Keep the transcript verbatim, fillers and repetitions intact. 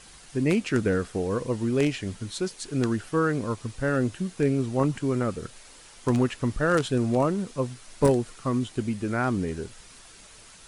The nature, therefore, of relation consists in the referring or comparing two things one to another, from which comparison one of both comes to be denominated.